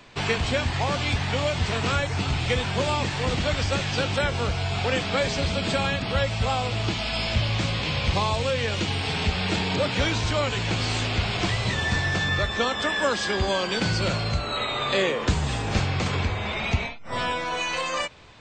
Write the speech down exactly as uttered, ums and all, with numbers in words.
Can Jeff Hardy do it tonight? Can he pull off one of the biggest upsets ever when he faces the giant Greg Cloud? Khali, and look who's joining us. The controversial one inside Edge.